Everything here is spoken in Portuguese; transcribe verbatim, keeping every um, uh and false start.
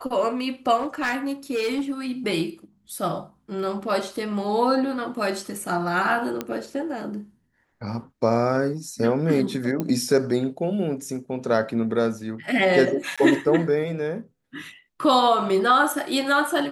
come pão, carne, queijo e bacon só. Não pode ter molho, não pode ter salada, não pode ter nada. Rapaz, realmente, viu? Isso é bem comum de se encontrar aqui no Brasil, que a É, gente come tão bem, né? come. Nossa, e nossa